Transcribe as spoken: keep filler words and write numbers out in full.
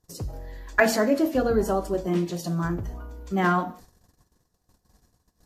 I started to feel the results within just a month. Now,